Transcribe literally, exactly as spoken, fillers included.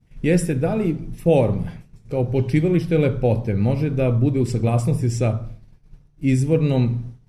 jeste da li forma kao počivalište lepote može da bude u saglasnosti sa izvornom